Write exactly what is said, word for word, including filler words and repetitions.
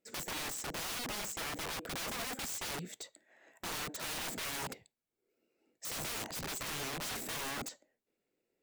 was the most sublime blessing that we could ever have received in our time of need. So that is how we found